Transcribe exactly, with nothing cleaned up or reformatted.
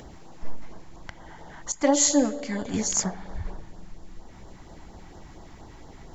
страшилки алиса